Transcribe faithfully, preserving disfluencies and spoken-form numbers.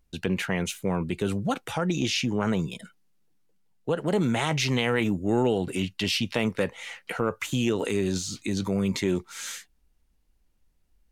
has been transformed, because what party is she running in? What what imaginary world is, does she think that her appeal is is going to